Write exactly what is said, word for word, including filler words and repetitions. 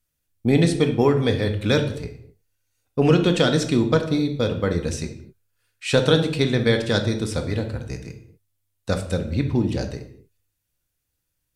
Municipal board میں head clerk تھے۔ عمر تو چالیس کے اوپر تھی پر بڑے رسک، شطرنج کھیلنے بیٹھ جاتے تو سویرا کر دیتے، دفتر بھی بھول جاتے۔